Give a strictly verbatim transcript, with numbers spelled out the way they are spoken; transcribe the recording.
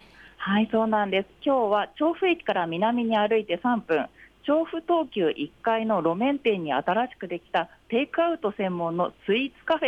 はい、そうなんです。今日は調布駅から南に歩いてさんぷん、調布東急いっかいの路面店に新しくできたテイクアウト専門のスイーツカフェ